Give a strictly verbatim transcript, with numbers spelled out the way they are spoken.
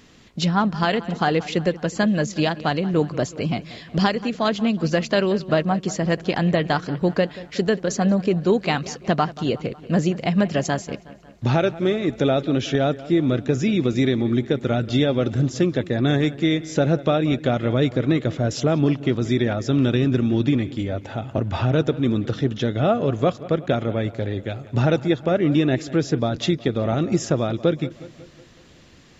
जहां भारत मुखालिफ शिद्दत पसंद नजरियात वाले लोग बसते हैं। भारतीय फौज ने गुज़श्ता रोज बर्मा की सरहद के अंदर दाखिल होकर शिद्दत पसंदों के दो कैंप्स तबाह किए थे। मजीद अहमद रजा से। भारत में इत्तलात व नशरियात के मरकजी वजीर मुमलिकत राज्य वर्धन सिंह का कहना है कि सरहद पार ये कार्रवाई करने का फैसला मुल्क के वजीर आजम नरेंद्र मोदी ने किया था और भारत अपनी मुंतखब जगह और वक्त पर कार्रवाई करेगा। भारतीय अखबार इंडियन एक्सप्रेस से बातचीत के दौरान इस सवाल पर कि